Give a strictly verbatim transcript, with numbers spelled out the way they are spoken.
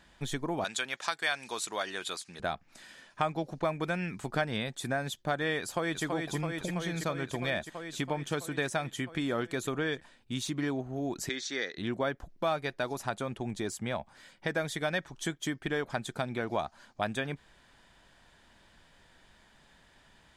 식으로 완전히 파괴한 것으로 알려졌습니다. 한국 국방부는 북한이 지난 십팔일 서해지구 군 통신선을 통해 시범철수 대상 지피 열 개소를 이십일 오후 세 시에 일괄 폭파하겠다고 사전 통지했으며 해당 시간에 북측 지피를 관측한 결과 완전히